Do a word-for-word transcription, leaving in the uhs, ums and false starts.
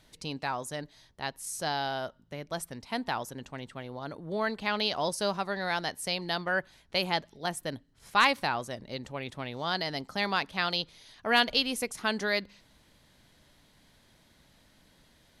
fifteen thousand. That's uh, they had less than ten thousand in twenty twenty-one. Warren County also hovering around that same number. They had less than five thousand in twenty twenty-one. And then Claremont County around eighty-six hundred.